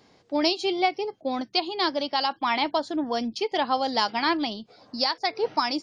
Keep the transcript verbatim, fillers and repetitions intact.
पुणे जिल्ह्यातील कोणत्याही नागरिकाला पाण्यापासून वंचित राहावं लागणार नाही यासाठी पाणी